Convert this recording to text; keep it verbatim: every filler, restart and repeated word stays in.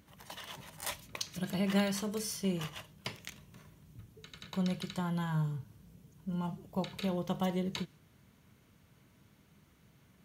Para carregar é só você conectar na numa, qualquer outro aparelho que